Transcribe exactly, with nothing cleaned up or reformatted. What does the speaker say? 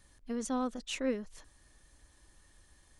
It was all the truth.